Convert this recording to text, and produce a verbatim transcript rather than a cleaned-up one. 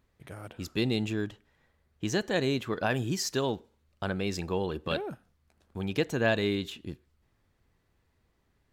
God. He's been injured. He's at that age where, I mean, he's still an amazing goalie, but yeah. when you get to that age, it,